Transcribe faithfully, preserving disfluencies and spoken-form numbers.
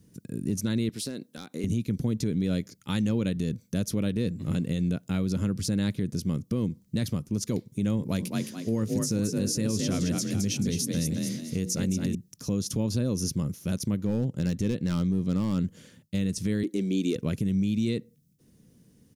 it's ninety-eight percent. And he can point to it and be like, I know what I did. That's what I did. Mm-hmm. And, and I was one hundred percent accurate this month. Boom. Next month, let's go. You know, like, like, like or if or it's, if a, it's a, a sales, sales job and it's a commission-based thing, thing, it's I need to close twelve sales this month. That's my goal. And I did it. Now I'm moving on. And it's very immediate, like an immediate